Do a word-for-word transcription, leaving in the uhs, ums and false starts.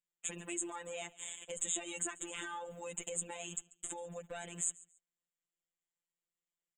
And the reason why I'm here is to show you exactly how wood is made for wood burnings.